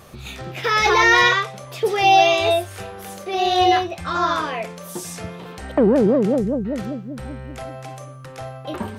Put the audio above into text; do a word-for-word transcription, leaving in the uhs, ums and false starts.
Color, twist, spin, arts. It's